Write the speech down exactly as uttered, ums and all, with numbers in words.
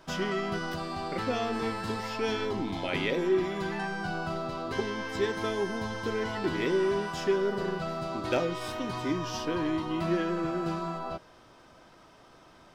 раны в душе моей. Будь это утро или вечер, даст утешение.